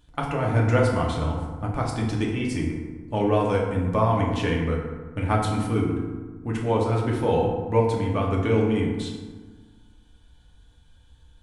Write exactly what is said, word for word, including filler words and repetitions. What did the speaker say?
After I had dressed myself, I passed into the eating, or rather embalming chamber, and had some food, which was, as before, brought to me by the girl mutes.